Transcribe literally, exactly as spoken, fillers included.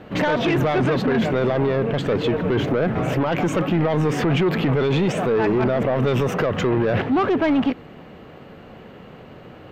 Pasztecik bardzo pyszny. pyszny, dla mnie pasztecik pyszny. Smak jest taki bardzo słodziutki, wyrazisty tak, i naprawdę zaskoczył mnie. Mogę pani